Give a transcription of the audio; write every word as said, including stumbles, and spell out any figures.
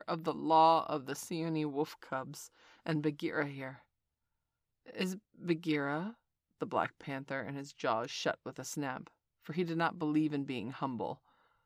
of the law of the Seeonee wolf cubs and Bagheera here. Is Bagheera? The Black Panther, and his jaws shut with a snap, for he did not believe in being humble.